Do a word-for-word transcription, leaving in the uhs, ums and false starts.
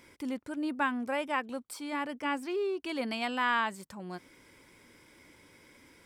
एथलीटफोरनि बांद्राय गाग्लोबथि आरो गाज्रि गेलेनाया लाजिथावमोन!